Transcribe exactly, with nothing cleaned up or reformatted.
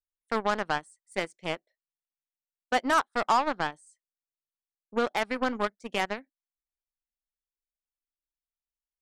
For one of us, says Pip. But not for all of us. Will everyone work together?